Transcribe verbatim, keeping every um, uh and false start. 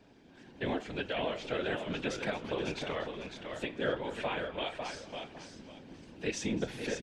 They weren't from the dollar store, they're from a discount clothing store. I think they're about five bucks. They seem to fit